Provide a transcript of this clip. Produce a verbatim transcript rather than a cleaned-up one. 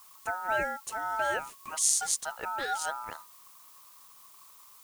The will to live persisted amazingly.